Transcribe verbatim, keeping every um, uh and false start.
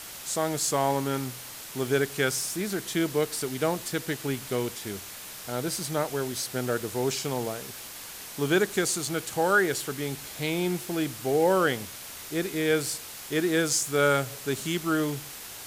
Song of Solomon, Leviticus. These are two books that we don't typically go to. Uh, this is not where we spend our devotional life. Leviticus is notorious for being painfully boring. It is, it is the, the Hebrew